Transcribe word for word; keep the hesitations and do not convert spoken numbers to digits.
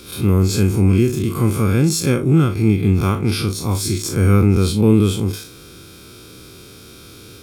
neunzehn formulierte die Konferenz der unabhängigen Datenschutzaufsichtsbehörden des Bundes und